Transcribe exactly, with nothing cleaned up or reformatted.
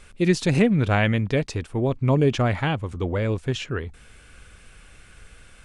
It is to him that I am indebted for what knowledge I have of the whale fishery.